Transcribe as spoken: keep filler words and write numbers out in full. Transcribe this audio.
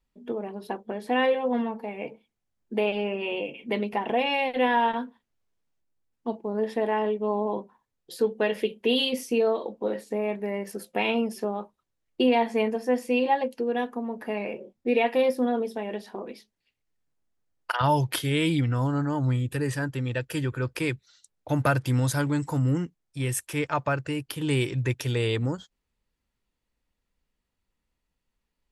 estructuras, o sea, puede ser algo como que de, de mi carrera, o puede ser algo súper ficticio, o puede ser de suspenso, y así, entonces sí, la lectura como que diría que es uno de mis mayores hobbies. Ah, ok, no, no, no, muy interesante. Mira que yo creo que compartimos algo en común y es que aparte de que, le, de que leemos,